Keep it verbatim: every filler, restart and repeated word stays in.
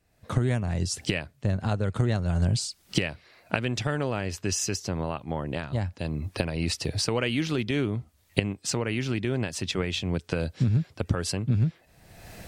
Koreanized yeah. than other Korean learners. Yeah. I've internalized this system a lot more now yeah. than than I used to. So what I usually do in so what I usually do in that situation with the mm-hmm. the person mm-hmm.